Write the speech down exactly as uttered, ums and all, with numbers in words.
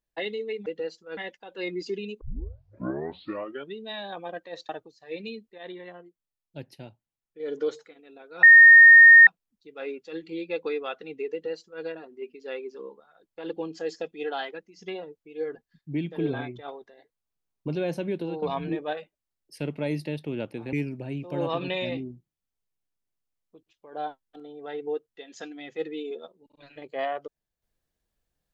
है नहीं भाई टेस्ट में मैथ का तो एबीसीडी नहीं से आ गया भाई। मैं हमारा टेस्ट कुछ है नहीं, तैयारी है यार। अच्छा फिर दोस्त कहने लगा कि भाई चल ठीक है कोई बात नहीं, दे दे टेस्ट वगैरह, देखी जाएगी जो होगा। कल कौन सा इसका पीरियड आएगा, तीसरे पीरियड बिल्कुल भाई क्या होता है। मतलब ऐसा भी होता था तो हमने भाई सरप्राइज टेस्ट हो जाते थे। फिर भाई तो पढ़ा हमने कुछ पढ़ा नहीं भाई, बहुत टेंशन में। फिर भी मैंने कहा